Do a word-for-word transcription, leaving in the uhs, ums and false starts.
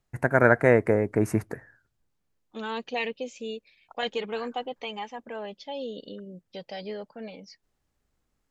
esta carrera que, que, que hiciste. Ah, claro que sí. Cualquier pregunta que tengas, aprovecha y, y yo te ayudo con eso.